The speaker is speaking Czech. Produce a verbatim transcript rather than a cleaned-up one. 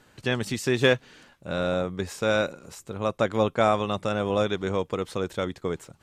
Myslíš si, že by se strhla tak velká vlna té nevole, kdyby ho podepsali třeba Vítkovice?